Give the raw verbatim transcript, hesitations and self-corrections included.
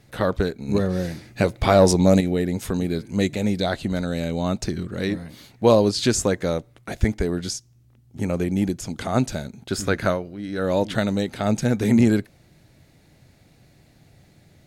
carpet and right, right. have piles of money waiting for me to make any documentary I want to, right? right? Well, it was just like a, I think they were just, you know, they needed some content, just mm-hmm. like how we are all trying to make content. They needed